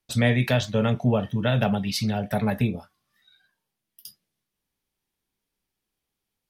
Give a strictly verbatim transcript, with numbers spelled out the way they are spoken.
mèdiques donen cobertura de medicina alternativa.